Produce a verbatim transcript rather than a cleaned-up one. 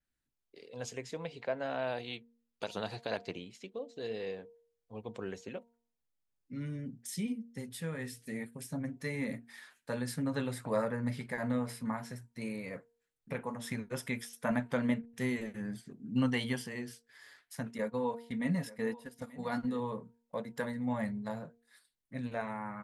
En la selección mexicana hay personajes característicos de o algo por el estilo. Mm, sí, de hecho, este, justamente tal vez uno de los jugadores mexicanos más este, reconocidos que están actualmente, es- uno de ellos es Santiago Jiménez, que de hecho está jugando ahorita mismo en la, en la